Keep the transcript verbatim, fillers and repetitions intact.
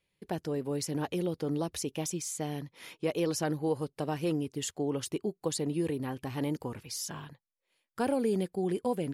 Epätoivoisena eloton lapsi käsissään ja Elsan huohottava hengitys kuulosti ukkosen jyrinältä hänen korvissaan. Karoliine kuuli oven